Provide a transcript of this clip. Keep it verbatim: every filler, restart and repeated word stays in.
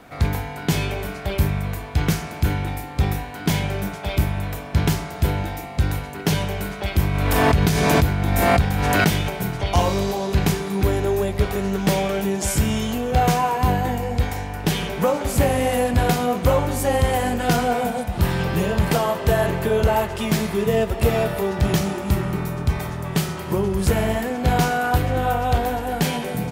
Could ever care for me, Rosanna.